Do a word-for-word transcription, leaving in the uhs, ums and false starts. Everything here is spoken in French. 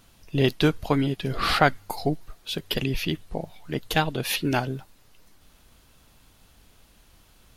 Les deux premiers de chaque groupe se qualifient pour les quarts de finale.